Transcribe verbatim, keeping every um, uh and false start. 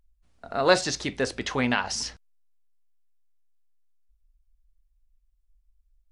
Uh, let's just keep this between us.